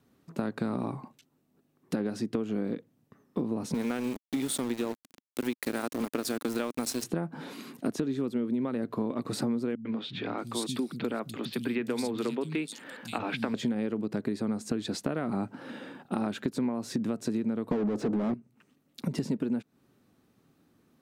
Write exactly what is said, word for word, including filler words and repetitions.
tak, tak asi to, že vlastne na ju som videl prvýkrát, ona pracuje ako zdravotná sestra a celý život sme ju vnímali ako, ako samozrejmosť a ako tú, ktorá proste príde domov z roboty a až tam začína jej robota, kedy sa o nás celý čas stará a, a až keď som mal asi dvadsaťjeden rokov, dvadsaťdva, tesne pred našim